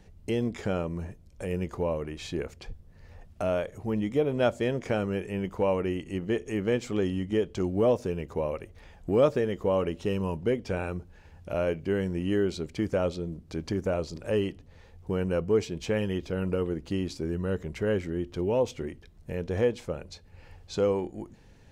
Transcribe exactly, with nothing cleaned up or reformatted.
income inequality shift. Uh, when you get enough income inequality, ev eventually you get to wealth inequality. Wealth inequality came on big time uh, during the years of two thousand to two thousand eight, when uh, Bush and Cheney turned over the keys to the American Treasury to Wall Street and to hedge funds. So